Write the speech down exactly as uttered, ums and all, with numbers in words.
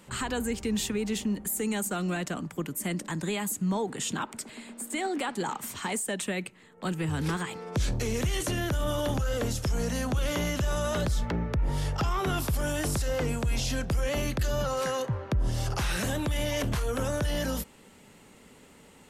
hat er sich den schwedischen Singer-Songwriter und Produzent Andreas Moe geschnappt. Still Got Love heißt der Track und wir hören mal rein. It isn't always pretty with us. All the friends say we should break up. I admit we're a little